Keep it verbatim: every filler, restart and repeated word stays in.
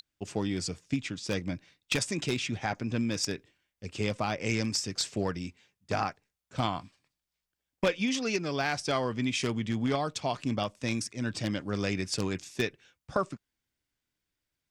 for you as a featured segment, just in case you happen to miss it at K F I A M six forty dot com. But usually in the last hour of any show we do, we are talking about things entertainment related, so it fit perfectly.